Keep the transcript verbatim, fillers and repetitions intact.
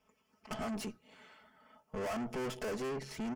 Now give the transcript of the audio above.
हाँ जी, one post Ajay scene